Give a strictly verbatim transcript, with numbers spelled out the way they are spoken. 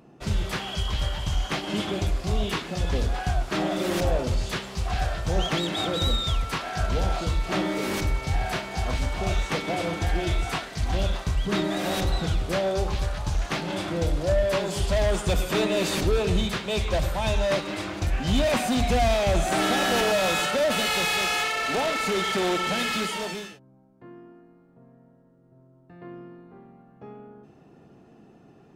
Towards the finish, will he make the final? Yes, he does. Campbell Wells goes into six. one three two. Thank you, Slovenia.